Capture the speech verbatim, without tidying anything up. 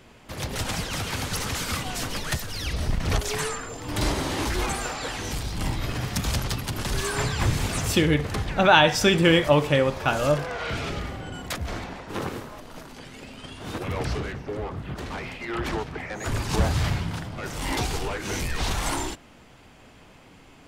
Dude, I'm actually doing okay with Kylo. What else are they for? I hear your panicked breath. I feel the life in you.